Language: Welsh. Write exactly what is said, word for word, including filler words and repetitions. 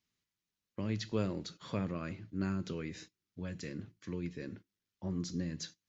Rhaid gweld chwarae nad oedd wedyn flwyddyn, ond nid.